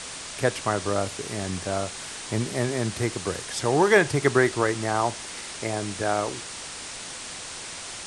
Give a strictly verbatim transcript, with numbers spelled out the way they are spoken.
catch my breath and, uh, and, and, and take a break. So we're going to take a break right now, and uh,